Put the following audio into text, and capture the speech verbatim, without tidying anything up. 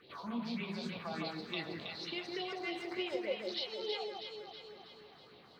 Who Jesus Christ is.